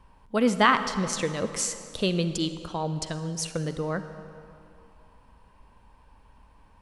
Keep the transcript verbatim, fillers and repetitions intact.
"What is that, Mister Noakes?" came in deep, calm tones from the door.